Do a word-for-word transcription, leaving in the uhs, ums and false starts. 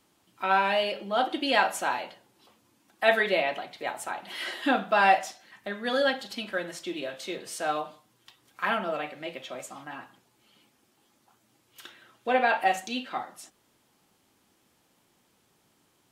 I love to be outside. Every day I'd like to be outside, but I really like to tinker in the studio too, so I don't know that I can make a choice on that. What about S D cards?